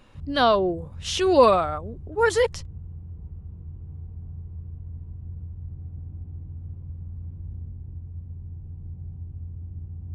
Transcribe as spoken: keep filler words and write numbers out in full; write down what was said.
No, sure. Was it?